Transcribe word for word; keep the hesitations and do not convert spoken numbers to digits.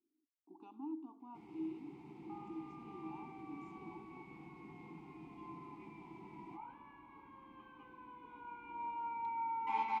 Kukamatwa kwake kupitia ghasia.